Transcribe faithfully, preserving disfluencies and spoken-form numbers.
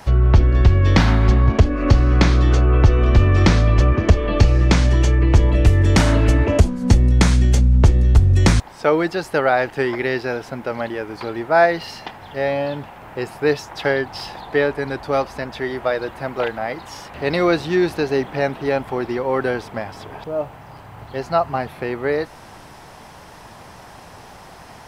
So we just arrived to Igreja de Santa Maria dos Olivais, and it's this church built in the twelfth century by the Templar Knights, and it was used as a pantheon for the order's masters. Well, it's not my favorite.